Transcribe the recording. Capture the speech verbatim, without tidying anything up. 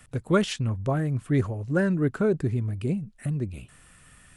The question of buying freehold land recurred to him again and again.